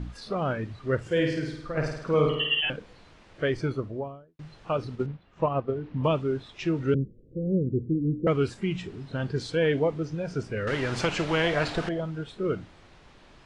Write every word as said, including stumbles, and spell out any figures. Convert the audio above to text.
sides, where faces pressed close, faces of wives, husbands, fathers, mothers, children, to see each other's features and to say what was necessary in such a way as to be understood.